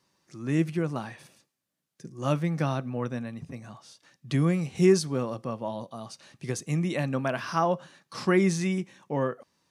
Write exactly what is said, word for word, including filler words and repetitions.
live your life to loving God more than anything else, doing His will above all else. Because in the end, no matter how crazy or